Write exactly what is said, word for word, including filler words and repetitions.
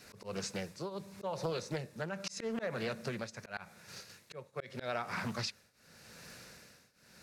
ことをですね、ずっとそうですねななきせいぐらいまでやっておりましたから、今日ここへ来ながら昔